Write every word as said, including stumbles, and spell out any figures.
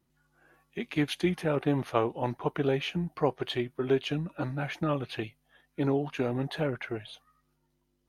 It gives detailed info on population, property, religion and nationality in all German territories.